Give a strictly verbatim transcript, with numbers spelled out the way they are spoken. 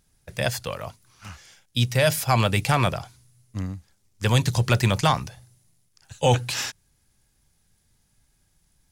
E T F då, då. I T F hamnade i Kanada. Mm. Det var inte kopplat till något land. Och